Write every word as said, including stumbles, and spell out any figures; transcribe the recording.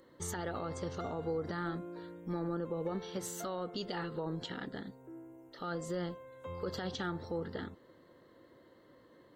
سر عاطفه آوردم، مامان و بابام حسابی دعوام کردن. تازه کتکم خوردم.